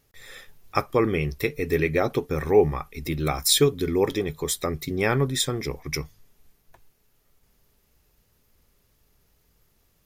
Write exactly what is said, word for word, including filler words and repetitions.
Attualmente è delegato per Roma ed il Lazio dell'Ordine Costantiniano di San Giorgio.